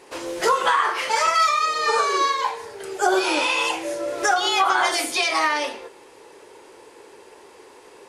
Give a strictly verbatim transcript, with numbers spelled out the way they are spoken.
Come back! The Father Jedi!